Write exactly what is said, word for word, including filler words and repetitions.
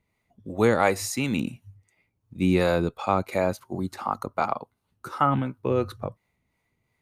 Where I See Me, the uh, the podcast where we talk about comic books, pop